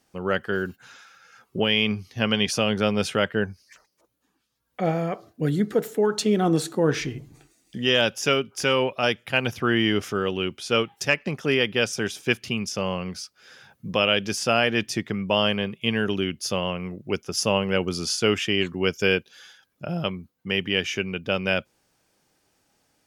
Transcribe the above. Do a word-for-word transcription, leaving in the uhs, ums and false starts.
the record. Wayne, how many songs on this record? Uh, well, you put fourteen on the score sheet. Yeah, so so I kind of threw you for a loop. So technically, I guess there's fifteen songs, but I decided to combine an interlude song with the song that was associated with it. Um, maybe I shouldn't have done that.